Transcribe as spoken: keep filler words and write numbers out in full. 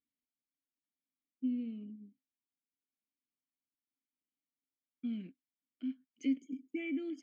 うーん。はい。あ、じゃ、ちっちゃい同士